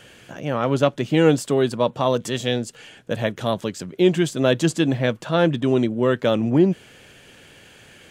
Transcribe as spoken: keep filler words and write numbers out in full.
you know, I was up to hearing stories about politicians that had conflicts of interest, and I just didn't have time to do any work on when